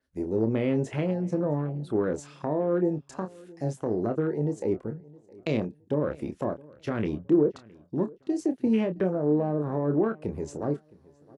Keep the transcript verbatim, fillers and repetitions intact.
The little man's hands and arms were as hard and tough as the leather in his apron, and Dorothy thought Johnny Dooit looked as if he had done a lot of hard work in his life.